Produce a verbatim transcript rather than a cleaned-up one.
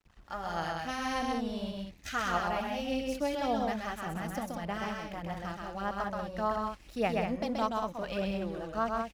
เอ่อถ้ามีข่าวอะไรให้ช่วยลงนะคะสามารถส่งมาได้เหมือนกันนะคะเพราะว่าตอนนี้ก็เขียนเป็นบล็อกของตัวเองอยู่แล้วก็